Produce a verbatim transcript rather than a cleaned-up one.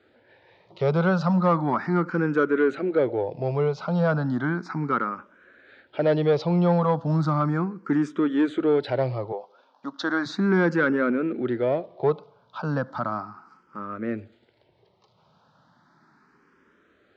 개들을 삼가고 행악하는 자들을 삼가고 몸을 상해하는 일을 삼가라. 하나님의 성령으로 봉사하며 그리스도 예수로 자랑하고 육체를 신뢰하지 아니하는 우리가 곧 할례파라. 아멘.